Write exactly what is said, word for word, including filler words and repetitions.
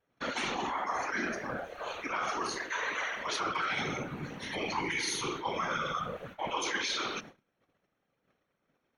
Mas também compromisso com ela, com todos os cristãos.